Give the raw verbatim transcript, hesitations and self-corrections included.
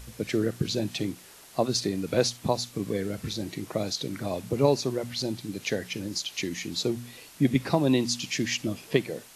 but you're representing, obviously in the best possible way, representing Christ and God, but also representing the church and institution. So you become an institutional figure.